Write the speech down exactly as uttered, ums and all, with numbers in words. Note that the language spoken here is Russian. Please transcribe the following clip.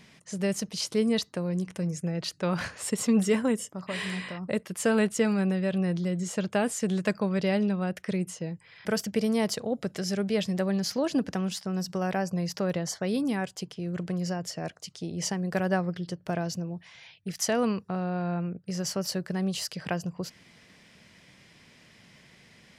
Создается впечатление, что никто не знает, что с этим делать. Похоже на то. Это целая тема, наверное, для диссертации, для такого реального открытия. Просто перенять опыт зарубежный довольно сложно, потому что у нас была разная история освоения Арктики и урбанизации Арктики, и сами города выглядят по-разному. И в целом э, из-за социоэкономических разных условий